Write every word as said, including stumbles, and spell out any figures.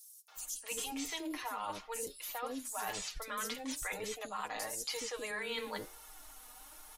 The Kingston Cutoff was southwest from Mountain Springs, Nevada to Silurian Lake.